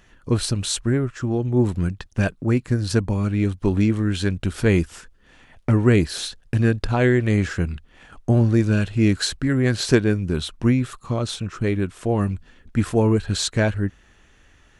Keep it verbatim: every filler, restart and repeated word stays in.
of some spiritual movement that wakens a body of believers into faith, a race, an entire nation, only that he experienced it in this brief, concentrated form before it has scattered.